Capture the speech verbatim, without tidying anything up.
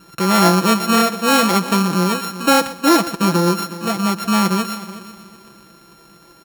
Love is not who anything is, but what it is that makes matter.